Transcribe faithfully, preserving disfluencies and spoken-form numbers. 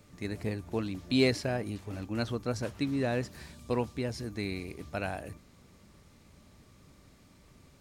tiene que ver con limpieza y con algunas otras actividades propias de para